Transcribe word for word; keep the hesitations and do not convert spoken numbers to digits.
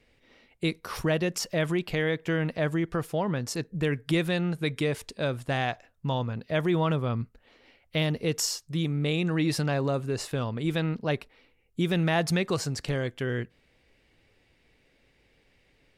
it credits every character and every performance. It, they're given the gift of that moment, every one of them. And it's the main reason I love this film. Even like, even Mads Mikkelsen's character,